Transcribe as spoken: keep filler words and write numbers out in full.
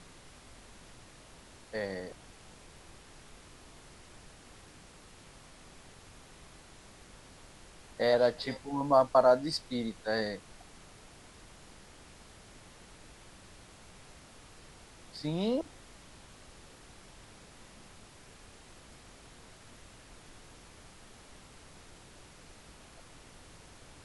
É... Era tipo uma parada espírita, é. Sim,